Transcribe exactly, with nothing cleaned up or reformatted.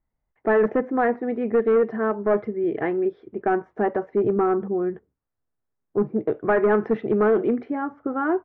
Weil das letzte Mal, als wir mit ihr geredet haben, wollte sie eigentlich die ganze Zeit, dass wir Iman holen. Und weil wir haben zwischen Iman und Imtiaz gesagt.